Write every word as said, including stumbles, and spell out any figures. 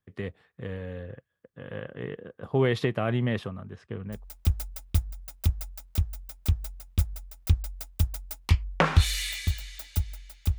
て、えーえー、放映していたアニメーションなんですけどね。